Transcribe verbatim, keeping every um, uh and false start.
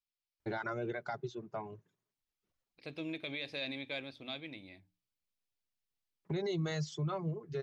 गाना वगैरह काफी सुनता हूँ। अच्छा, तुमने कभी ऐसे एनिमे के बारे में सुना भी नहीं है? नहीं नहीं, मैं सुना हूँ।